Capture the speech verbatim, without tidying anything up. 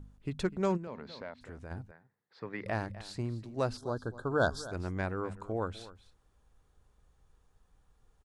He took no notice after that, so the act seemed less like a caress than a matter of course.